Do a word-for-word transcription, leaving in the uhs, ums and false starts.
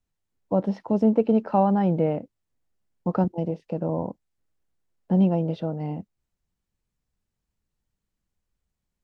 私個人的に買わないんで、わかんないですけど、何がいいんでしょうね。